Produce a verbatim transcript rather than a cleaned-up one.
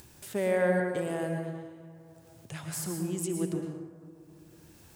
fair, and that was so easy with the